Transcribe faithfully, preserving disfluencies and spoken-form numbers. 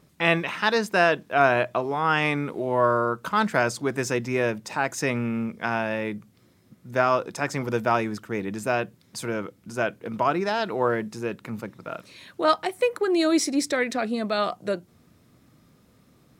And how does that uh, align or contrast with this idea of taxing uh, val- taxing where the value is created? Is that sort of does that embody that, or does it conflict with that? Well, I think when the O E C D started talking about the